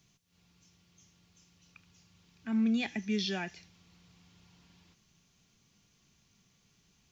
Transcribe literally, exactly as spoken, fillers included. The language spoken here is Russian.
а мне обижать